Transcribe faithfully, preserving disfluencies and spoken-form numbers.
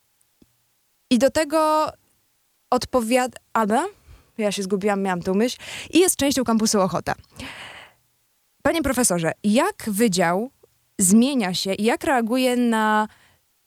I do tego odpowiada... Ale? Ja się zgubiłam, miałam tą myśl. I jest częścią kampusu Ochota. Panie profesorze, jak wydział zmienia się i jak reaguje na